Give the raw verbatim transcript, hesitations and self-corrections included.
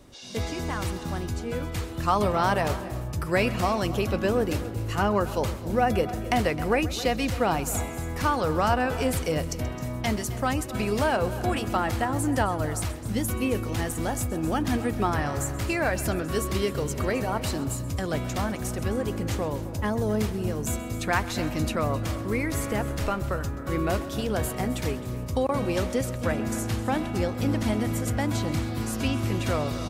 The two thousand twenty-two Colorado. Great hauling capability, powerful, rugged, and a great Chevy price. Colorado is it, and is priced below forty-five thousand dollars. This vehicle has less than one hundred miles. Here are some of this vehicle's great options: electronic stability control, alloy wheels, traction control, rear step bumper, remote keyless entry, four-wheel disc brakes, front wheel independent suspension, speed control,